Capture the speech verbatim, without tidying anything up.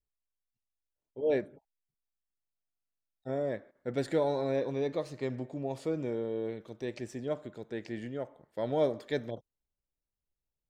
Ouais, ouais, ouais. Ouais, parce qu'on on est, on est d'accord, c'est quand même beaucoup moins fun euh, quand t'es avec les seniors que quand t'es avec les juniors, quoi. Enfin, moi, en tout cas, de ma